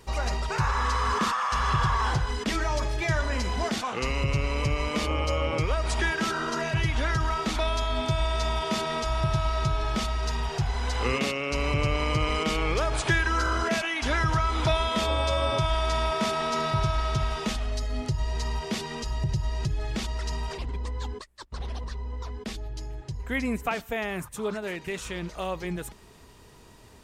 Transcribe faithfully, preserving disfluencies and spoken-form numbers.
You don't scare me. Uh, let's get ready to rumble. Uh, let's get ready to rumble. Greetings, fight fans, to another edition of In the